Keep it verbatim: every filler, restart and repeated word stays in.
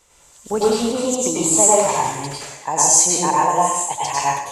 Would you please be so kind as to attack